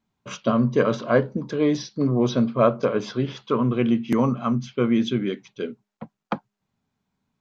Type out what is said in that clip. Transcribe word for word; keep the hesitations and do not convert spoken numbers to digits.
Er stammte aus Altendresden, wo sein Vater als Richter und Religion-Amtsverweser wirkte.